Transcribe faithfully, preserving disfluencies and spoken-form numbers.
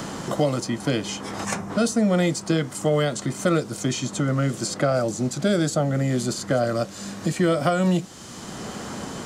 quality fish. First thing we need to do before we actually fillet the fish is to remove the scales, and to do this I'm going to use a scaler. If you're at home, you